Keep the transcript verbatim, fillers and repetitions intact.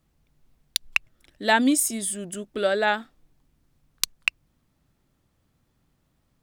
Le ami si zu dukplɔla.